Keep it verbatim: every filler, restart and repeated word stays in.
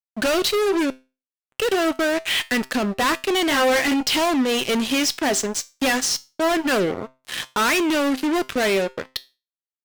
Go to your room, get over, and come back in an hour and tell me in his presence, yes or no. I know you will pray over it.